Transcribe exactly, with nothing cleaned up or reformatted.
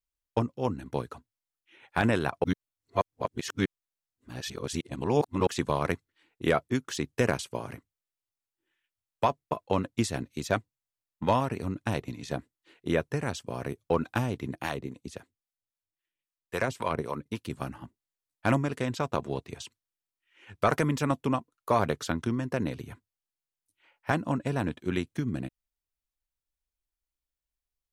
on onnenpoika. Hänellä on mäsiosi emloksivaari ja yksi teräsvaari. Pappa on isän isä, vaari on äidin isä ja teräsvaari on äidin äidin isä. Teräsvaari on ikivanha. Hän on melkein satavuotias. Tarkemmin sanottuna kahdeksankymmentäneljä. Hän on elänyt yli kymmenen